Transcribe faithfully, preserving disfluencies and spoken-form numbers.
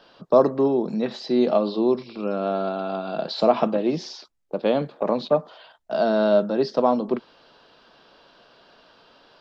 برضو نفسي ازور آه، الصراحه باريس، انت فاهم، في فرنسا. آه، باريس طبعا وبرج